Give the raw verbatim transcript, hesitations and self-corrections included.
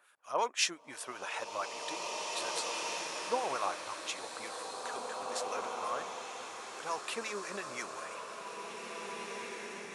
I won't shoot you through the head, my beauty, he said softly, nor will I puncture your beautiful coat with this load of mine, but I'll kill you in a new way.